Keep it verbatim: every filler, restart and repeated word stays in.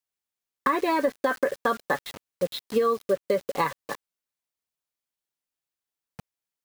I'd add a separate subsection which deals with this aspect.